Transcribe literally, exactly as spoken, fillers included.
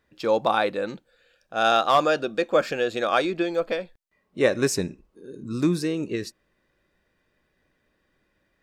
Joe Biden. Uh, Ahmed, the big question is, you know, are you doing okay? Yeah, listen, losing is